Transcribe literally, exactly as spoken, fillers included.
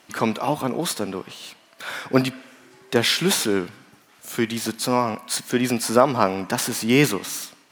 Die kommt auch an Ostern durch. Und die, der Schlüssel für, diese, für diesen Zusammenhang, das ist Jesus.